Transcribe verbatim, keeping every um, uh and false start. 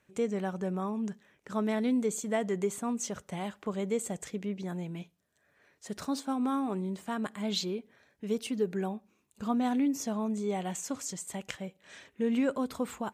De leur demande, Grand-Mère Lune décida de descendre sur Terre pour aider sa tribu bien-aimée. Se transformant en une femme âgée, vêtue de blanc, Grand-Mère Lune se rendit à la source sacrée, le lieu autrefois